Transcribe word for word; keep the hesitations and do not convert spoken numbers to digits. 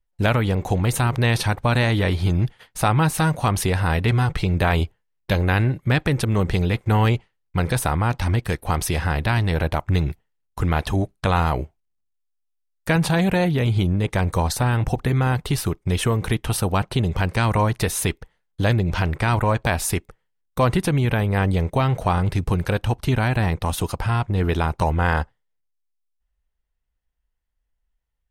และเรายังคงไม่ทราบแน่ชัดว่าแร่ใยหินสามารถสร้างความเสียหายได้มากเพียงใดดังนั้นแม้เป็นจำนวนเพียงเล็กน้อยมันก็สามารถทำให้เกิดความเสียหายได้ในระดับหนึ่งคุณมาทุกกล่าวการใช้แร่ใยหินในการก่อสร้างพบได้มากที่สุดในช่วงคริสตศตวรรษที่หนึ่งพันเก้าร้อยเจ็ดสิบและหนึ่งพันเก้าร้อยแปดสิบก่อนที่จะมีรายงานอย่างกว้างขวางถึงผลกระทบที่ร้ายแรงต่อสุขภาพในเวลาต่อมา